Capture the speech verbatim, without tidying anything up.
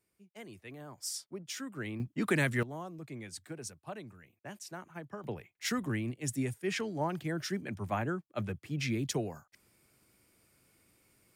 anything else. With TruGreen, you can have your lawn looking as good as a putting green. That's not hyperbole. TruGreen is the official lawn care treatment provider of the P G A Tour.